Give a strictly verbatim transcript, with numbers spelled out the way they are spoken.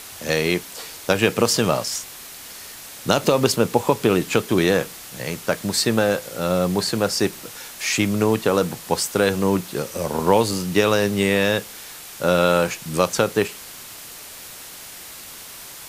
Hej. Takže prosím vás, na to, aby jsme pochopili, čo tu je, hej, tak musíme, uh, musíme si všimnúť alebo postrehnuť rozdelenie uh, dvadsiatej